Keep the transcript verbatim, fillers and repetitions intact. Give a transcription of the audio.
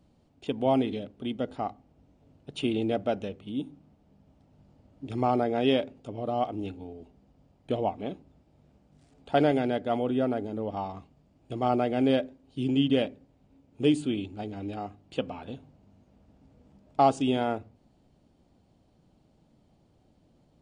ဖြစ်ပွားနေတဲ့ပြည်ပခအခြေအနေနဲ့ပတ်သက်ပြီးမြန်မာနိုင်ငံရဲ့သဘောထားအမြင်ကိုပြောပါမယ်။ထိုင်းနိုင်ငံနဲ့ကမ္ဘောဒီးယားနိုင်ငံတို့ဟာမြန်မာနိုင်ငံနဲ့ရင်းနှီးတဲ့မိတ်ဆွေနိုင်ငံများဖြစ်ပါတယ်။အာဆီယံ